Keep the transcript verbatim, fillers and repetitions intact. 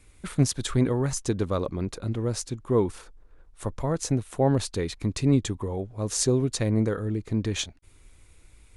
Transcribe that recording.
Difference between arrested development and arrested growth, for parts in the former state continue to grow while still retaining their early condition.